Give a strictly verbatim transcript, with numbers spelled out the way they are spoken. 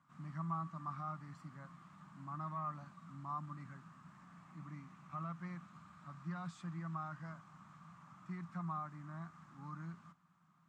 நிகமாந்த மகாதேசிகர், மணவாள மாமுனிகள், இப்படி பல பேர் அத்தியாச்சரியமாக தீர்த்தமாடின ஒரு